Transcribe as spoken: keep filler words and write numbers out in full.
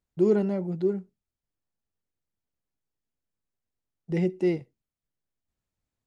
Dura, né, a gordura? Derreter.